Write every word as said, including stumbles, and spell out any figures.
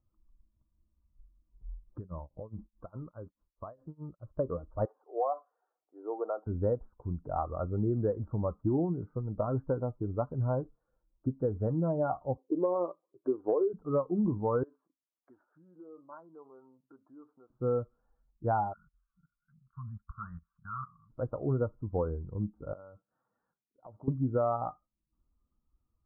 Genau. Und dann als zweiten Aspekt oder zweites Ohr die sogenannte Selbstkundgabe. Also neben der Information, die du schon dargestellt hast, dem Sachinhalt, gibt der Sender ja auch immer gewollt oder ungewollt Gefühle, Meinungen, Bedürfnisse, ja, von sich preis, ja, vielleicht auch ohne das zu wollen. Und äh, aufgrund dieser